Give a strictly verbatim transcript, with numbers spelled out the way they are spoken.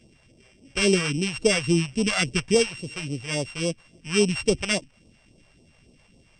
following these guys who didn't have the greatest of fingers last year, really stepping up.